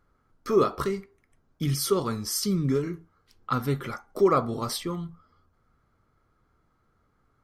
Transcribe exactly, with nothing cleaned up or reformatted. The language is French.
Peu après, il sort un single avec la collaboration